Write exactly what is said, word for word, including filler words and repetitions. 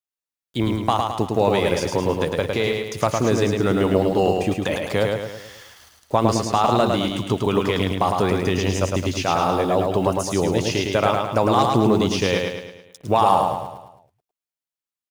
impatto può avere secondo te? Perché ti faccio un esempio nel mio mondo più tech. Quando si parla di tutto quello che è l'impatto dell'intelligenza artificiale, l'automazione, eccetera, da un lato uno dice wow,